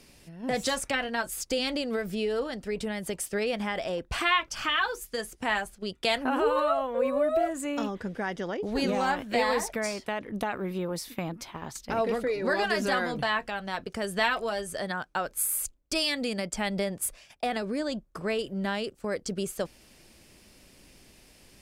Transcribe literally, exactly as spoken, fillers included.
yes. that just got an outstanding review in three two nine six three and had a packed house this past weekend. Oh, Woo! we were busy. Oh, congratulations. We yeah, love that. It was great. That that review was fantastic. Oh, Good we're, for you. We're well going to double back on that because that was an outstanding attendance and a really great night for it to be so